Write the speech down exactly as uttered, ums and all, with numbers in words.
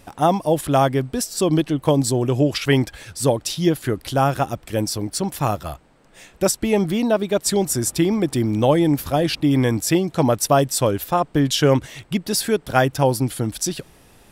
Armauflage bis zur Mittelkonsole hochschwingt, sorgt hier für klare Abgrenzung zum Fahrer. Das B M W-Navigationssystem mit dem neuen freistehenden zehn Komma zwei Zoll Farbbildschirm gibt es für dreitausendfünfzig Euro.